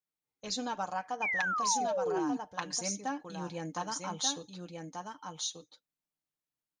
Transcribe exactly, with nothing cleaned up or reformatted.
És una barraca de planta circular, exempta i orientada al sud.